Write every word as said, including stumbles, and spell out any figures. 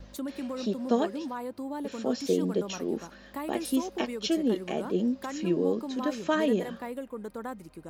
He thought for saying the truth, but he's actually adding fuel to the fire.